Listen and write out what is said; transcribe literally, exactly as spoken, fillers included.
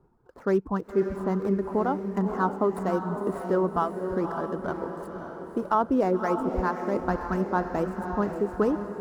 three point two percent in the quarter, and household savings is still above pre-COVID levels. The R B A raised the cash rate by twenty-five basis points this week,